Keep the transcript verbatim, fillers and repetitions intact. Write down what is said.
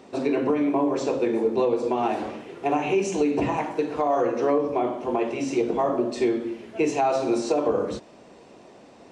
I was going to bring him over something that would blow his mind. And I hastily packed the car and drove my, from my D C apartment to his house in the suburbs.